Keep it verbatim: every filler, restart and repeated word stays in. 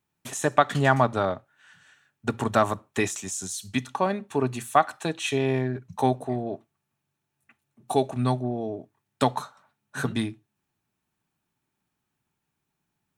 все пак няма да, да продават Тесли с биткоин, поради факта, че колко, колко много ток хаби